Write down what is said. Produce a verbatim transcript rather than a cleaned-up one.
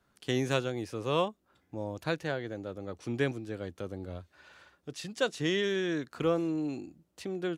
개인 사정이 있어서 뭐 탈퇴하게 된다든가 군대 문제가 있다든가 진짜 제일 그런 팀들